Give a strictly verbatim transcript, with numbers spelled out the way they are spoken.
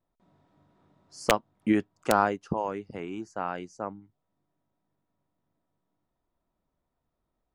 十月芥菜起晒身